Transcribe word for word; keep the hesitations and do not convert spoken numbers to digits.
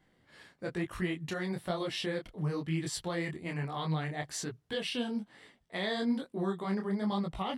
that they create during the fellowship will be displayed in an online exhibition, and we're going to bring them on the podcast.